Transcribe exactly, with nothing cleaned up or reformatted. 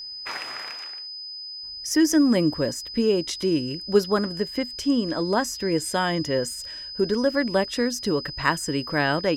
Susan Lindquist, P H D, was one of the fifteen illustrious scientists who delivered lectures to a capacity crowd at